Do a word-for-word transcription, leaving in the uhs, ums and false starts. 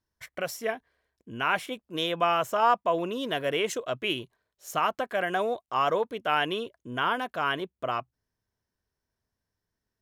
महाराष्ट्रस्य नाशिक्नेवासापौनीनगरेषु अपि सातकर्णौ आरोपितानि नाणकानि प्राप्तानि।